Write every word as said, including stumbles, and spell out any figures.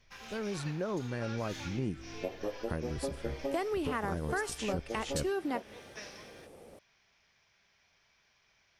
There is no man like me, cried Lucifer. Then we had our first look at two of Nep...